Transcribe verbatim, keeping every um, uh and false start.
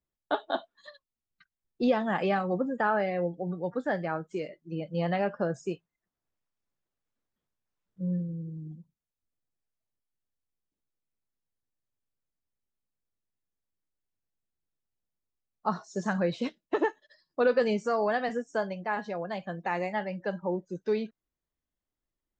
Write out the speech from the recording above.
一样啊，一样，我不知道诶，我我我不是很了解你你的那个科系。嗯，哦，时常回去。我都跟你说，我那边是森林大学，我那里可能待在那边跟猴子对